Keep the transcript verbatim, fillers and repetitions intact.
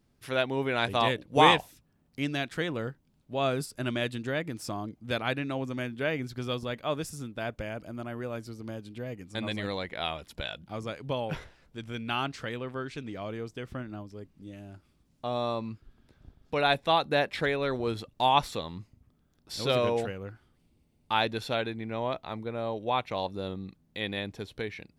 for that movie, and I they thought, did. wow. With, in that trailer was an Imagine Dragons song that I didn't know was Imagine Dragons because I was like, oh, this isn't that bad. And then I realized it was Imagine Dragons. And, and then you like, were like, oh, it's bad. I was like, well, the, the non-trailer version, the audio is different. And I was like, yeah. Um, But I thought that trailer was awesome. That so was a good trailer. I decided, you know what? I'm going to watch all of them in anticipation.